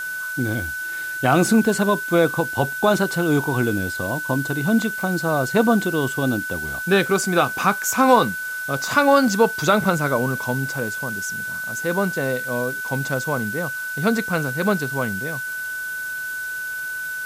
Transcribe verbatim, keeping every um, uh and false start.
네. 양승태 사법부의 법관 사찰 의혹과 관련해서 검찰이 현직 판사 세 번째로 소환했다고요? 네, 그렇습니다. 박상원 창원지법 부장판사가 오늘 검찰에 소환됐습니다. 세 번째 어, 검찰 소환인데요. 현직 판사 세 번째 소환인데요.